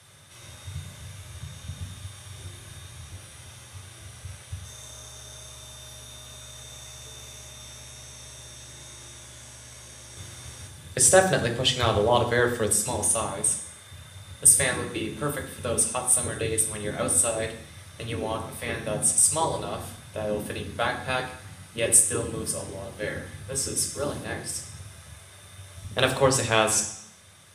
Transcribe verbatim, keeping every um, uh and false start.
It's definitely pushing out a lot of air for its small size. This fan would be perfect for those hot summer days when you're outside and you want a fan that's small enough that it'll fit in your backpack, yet still moves a lot of air. This is really nice. And of course it has